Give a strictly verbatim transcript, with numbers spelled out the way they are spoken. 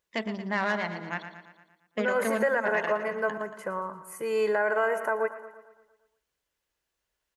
terminaba de animar. Pero No, qué sí bueno te la que la recomiendo recomiendas. mucho. Sí, la verdad está buena.